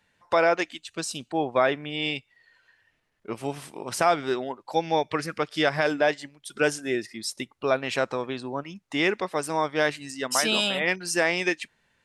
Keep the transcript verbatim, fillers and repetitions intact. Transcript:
Parada que, tipo assim, pô, vai me. Eu vou, sabe, um- como, por exemplo, aqui a realidade de muitos brasileiros, que você tem que planejar talvez o ano inteiro para fazer uma viagemzinha mais ou Sim, menos e ainda, tipo,